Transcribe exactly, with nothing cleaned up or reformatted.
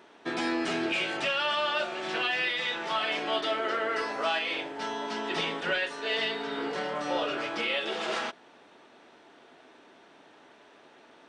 It's just a child my mother cried to be dressed in full regalia.